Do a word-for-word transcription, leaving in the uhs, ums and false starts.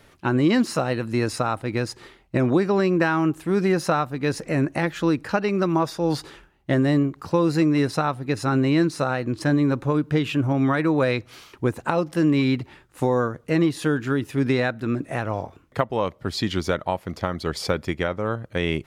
on the inside of the esophagus and wiggling down through the esophagus and actually cutting the muscles and then closing the esophagus on the inside and sending the patient home right away without the need for any surgery through the abdomen at all. A couple of procedures that oftentimes are said together, a